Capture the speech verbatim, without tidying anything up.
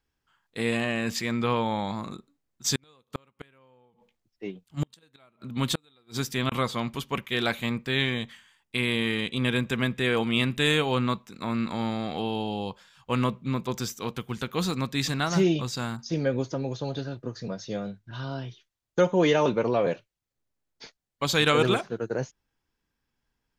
eh, siendo, siendo doctor, pero Sí, muchas de, la- muchas de las veces tienes razón, pues porque la gente eh, inherentemente o miente o no te- o, o- o- o no, no te, o te oculta cosas, no te dice nada. O sí, sea, sí, me gusta, me gusta mucho esa aproximación. Ay, creo que voy a ir a volverla a ver. ¿vas a ir a Después de verla? buscar otras.